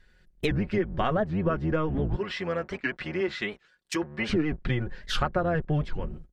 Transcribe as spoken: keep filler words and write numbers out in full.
এদিকে বালাজি বাজিরাও মুঘল সীমানা থেকে ফিরে এসে চব্বিশে এপ্রিল সাতারায় পৌঁছন।